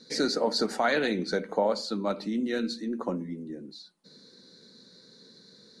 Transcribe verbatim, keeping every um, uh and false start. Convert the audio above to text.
of the firings that caused the Martinians inconvenience.